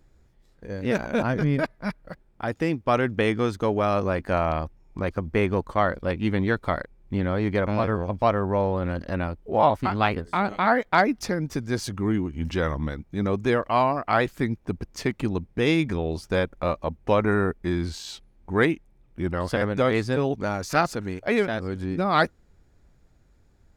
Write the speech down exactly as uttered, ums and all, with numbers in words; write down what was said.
Yeah, yeah. I mean, I think buttered bagels go well like a like a bagel cart, like even your cart. You know, you get a butter a butter roll and a and a well, I, like I, I I tend to disagree with you, gentlemen. You know, there are I think the particular bagels that uh, a butter is great. You know, seven raisin, uh, sesame. I, sesame. No, I.